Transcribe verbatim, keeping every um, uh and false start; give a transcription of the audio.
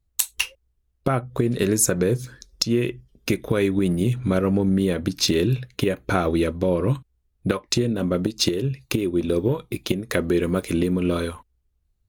Pak Queen Elizabeth tye ki kwai winyi maromo mia abicel ki apar wi aboro, dok tye namba abicel ki i wi lobo i kin kabedo ma kilimo loyo.